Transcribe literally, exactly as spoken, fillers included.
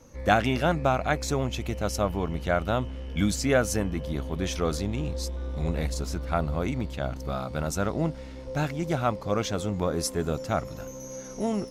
دقیقاً برعکس اون چه که تصور می‌کردم، لوسی از زندگی خودش راضی نیست. اون احساس تنهایی می‌کرد و به نظر اون بقیه همکاراش از اون با استعدادتر بودن. اون